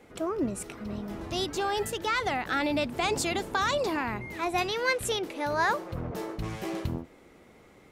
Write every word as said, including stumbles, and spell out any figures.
Storm is coming. They joined together on an adventure to find her. Has anyone seen Pillow?